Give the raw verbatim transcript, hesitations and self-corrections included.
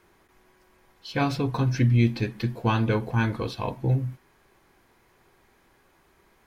He also contributed to Quando Quango's album.